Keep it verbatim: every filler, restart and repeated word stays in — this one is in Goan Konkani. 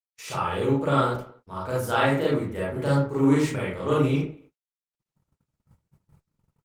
शाळे उपरांत म्हाका जाय त्या विद्यापीठांत प्रवेश मेळटलो न्ही?